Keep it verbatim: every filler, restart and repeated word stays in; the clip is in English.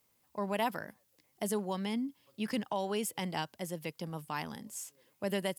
or whatever. As a woman, you can always end up as a victim of violence, whether that's